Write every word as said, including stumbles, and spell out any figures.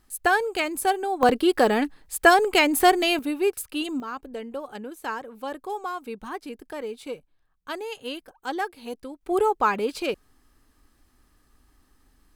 સ્તન કેન્સરનું વર્ગીકરણ સ્તન કેન્સરને વિવિધ સ્કીમ માપદંડો અનુસાર વર્ગોમાં વિભાજિત કરે છે અને એક અલગ હેતુ પૂરો પાડે છે.